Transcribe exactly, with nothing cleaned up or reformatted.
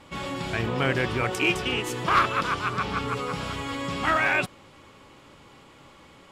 I murdered your titties! Harass!